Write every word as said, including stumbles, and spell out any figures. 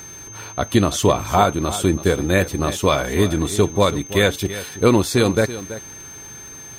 Aqui na sua rádio, na sua internet, na sua rede, no seu podcast, eu não sei onde é que...